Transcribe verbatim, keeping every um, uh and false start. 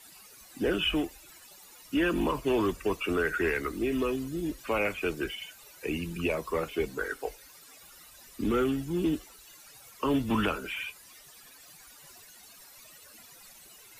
Nanso ye ma ho report na hwe no me mangu fire service e bi akra se bebo mangu ambulance